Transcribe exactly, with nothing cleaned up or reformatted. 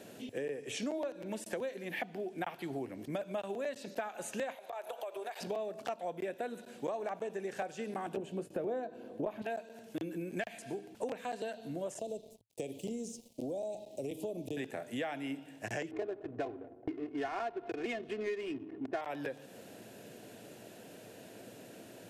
شنو المستوى اللي نحبوا نعطيه لهم؟ ما هواش نتاع اصلاح وبعد نقعدوا نحسبوا ونتقاطعوا مئة ألف وهو العباد اللي خارجين ما عندهمش مستوى واحنا نحسبوا. اول حاجه مواصله تركيز وريفورم ديليتا، يعني هيكله الدوله، اعاده الري انجينيرينج نتاع